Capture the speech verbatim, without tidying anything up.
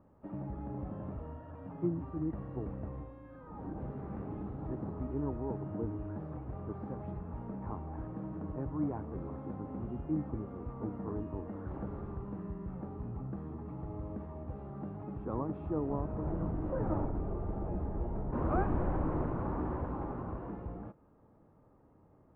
Infinite void. This is the inner world of limitless perception, contact. Every afterlife is repeated infinitely over and over. Shall I show off a little?